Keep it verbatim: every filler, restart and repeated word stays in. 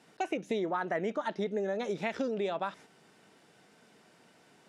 ก็สิบสี่วันแต่นี่ก็อาทิตย์นึงแล้วไงอีกแค่ครึ่งเดียวปะ